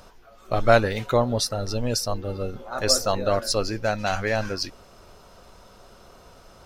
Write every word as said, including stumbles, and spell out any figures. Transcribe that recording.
و بله، این کار مستلزم استانداردسازی در نحوه اندازه‌گیری است.